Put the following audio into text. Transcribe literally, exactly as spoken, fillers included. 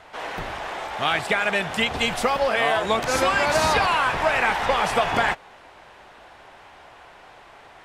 Oh, he's got him in deep, deep trouble here. Oh, look, slingshot right across the back.